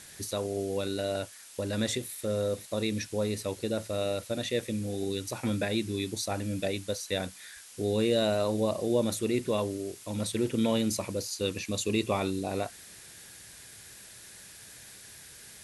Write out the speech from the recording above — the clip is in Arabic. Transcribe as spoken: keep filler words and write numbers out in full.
او ولا ولا ماشي في في طريق مش كويس او كده. ف- فانا شايف انه ينصحه من بعيد ويبص عليه من بعيد بس يعني. وهي هو هو مسؤوليته او او مسؤوليته ان هو ينصح، بس مش مسؤوليته على على